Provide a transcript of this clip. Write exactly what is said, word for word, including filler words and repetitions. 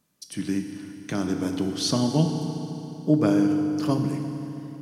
Quand les bateaux s'en vont, Aubert Tremblay.